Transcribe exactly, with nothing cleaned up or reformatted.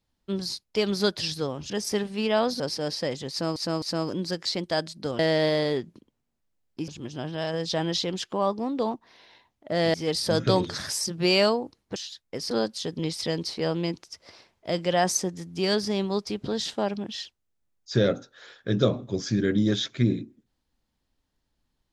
temos, temos outros dons para servir aos outros, ou seja, são, são, são nos acrescentados dons. Ah, mas nós já, já nascemos com algum dom. Ah, dizer só dom que Exato. recebeu, pois, os outros, administrando fielmente a graça de Deus em múltiplas formas. Certo. Então, considerarias que